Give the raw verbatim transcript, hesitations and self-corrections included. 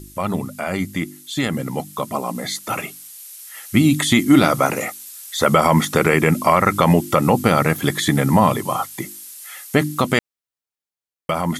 Panun äiti, siemenmokkapalamestari. Viiksi Yläväre, säbähamstereiden arka, mutta nopea refleksinen maalivahti. Pekka P.